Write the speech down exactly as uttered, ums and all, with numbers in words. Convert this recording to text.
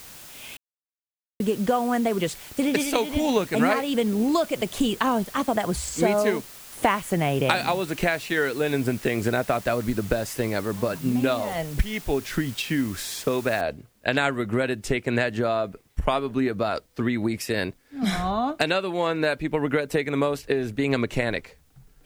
get going. They would just... It's so cool looking, and right? And not even look at the key. Oh, I thought that was so Me too. fascinating. I, I was a cashier at Linens and things, and I thought that would be the best thing ever. But oh, no, people treat you so bad. And I regretted taking that job probably about three weeks in. Aww. Another one that people regret taking the most is being a mechanic.